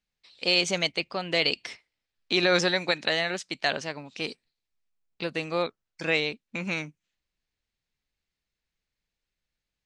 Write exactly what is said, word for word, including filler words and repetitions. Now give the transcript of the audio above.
eh, se mete con Derek y luego se lo encuentra allá en el hospital, o sea, como que lo tengo re... ujú.